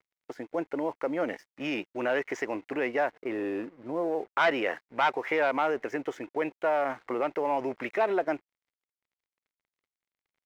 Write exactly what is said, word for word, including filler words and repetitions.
cincuenta nuevos camiones, y una vez que se construye ya el nuevo área va a acoger a más de trescientos cincuenta, por lo tanto vamos a duplicar la cantidad